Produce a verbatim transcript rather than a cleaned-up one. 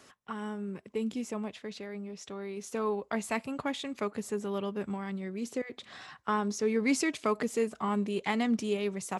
Um, thank you so much for sharing your story. So our second question focuses a little bit more on your research. Um, so your research focuses on the N M D A receptor